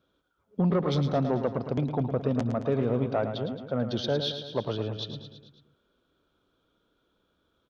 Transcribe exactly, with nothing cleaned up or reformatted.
Un representant del departament competent en matèria d'habitatge que n'exerceix la presidència.